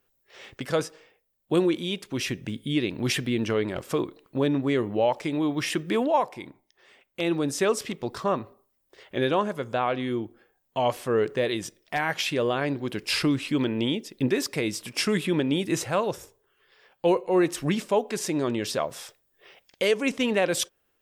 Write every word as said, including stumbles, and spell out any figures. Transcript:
Because when we eat, we should be eating. We should be enjoying our food. When we're walking, we should be walking. And when salespeople come and they don't have a value offer that is actually aligned with the true human need, in this case, the true human need is health, or, or it's refocusing on yourself. Everything that is